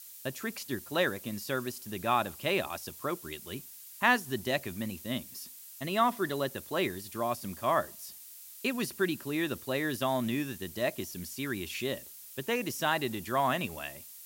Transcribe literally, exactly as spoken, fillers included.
A trickster cleric in service to the god of chaos, appropriately, has the deck of many things, and he offered to let the players draw some cards. It was pretty clear the players all knew that the deck is some serious shit, but they decided to draw anyway.